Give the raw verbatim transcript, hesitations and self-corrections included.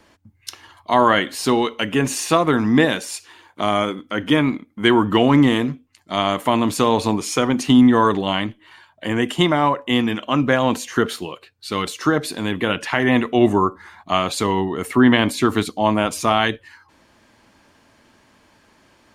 All right. So against Southern Miss, uh, again, they were going in, uh, found themselves on the seventeen-yard line, and they came out in an unbalanced trips look. So it's trips, and they've got a tight end over, uh, so a three-man surface on that side.